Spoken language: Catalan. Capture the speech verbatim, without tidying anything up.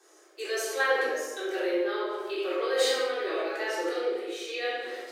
I les plantes, en terreny nou, i per no deixar el mallol a casa d'on eixien,